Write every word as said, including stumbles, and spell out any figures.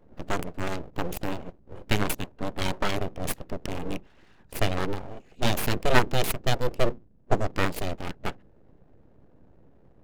ja tarvitaan tämmöistä tehostettua tai jopa erityistä tukea, niin se on jossain tilanteessa tietenkin puhutaan siitä, että